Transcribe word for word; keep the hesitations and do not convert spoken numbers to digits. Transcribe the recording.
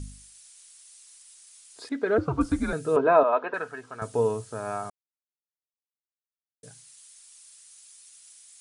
Sí, pero eso puede ser en todos lados. ¿A qué te referís con apodos? ¿A